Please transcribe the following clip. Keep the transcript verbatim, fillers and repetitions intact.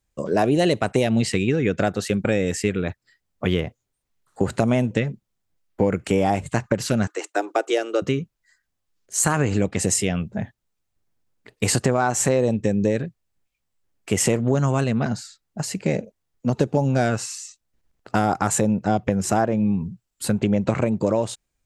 La vida le patea muy seguido. Yo trato siempre de decirle, oye, justamente porque a estas personas te están pateando a ti, sabes lo que se siente. Eso te va a hacer entender que ser bueno vale más. Así que no te pongas a, a sen- a pensar en sentimientos rencorosos